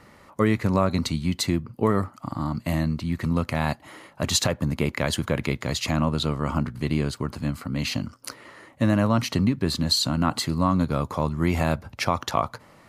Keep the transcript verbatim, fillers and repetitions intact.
or you can log into YouTube, or um, and you can look at, uh, just type in the Gate Guys. We've got a Gate Guys channel. There's over one hundred videos worth of information. And then I launched a new business uh, not too long ago called Rehab Chalk Talk.